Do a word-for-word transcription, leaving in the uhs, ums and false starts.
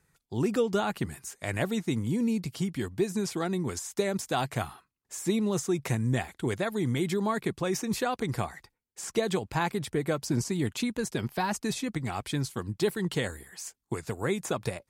legal documents, and everything you need to keep your business running with Stamps dot com. Seamlessly connect with every major marketplace and shopping cart. Schedule package pickups and see your cheapest and fastest shipping options from different carriers with rates up to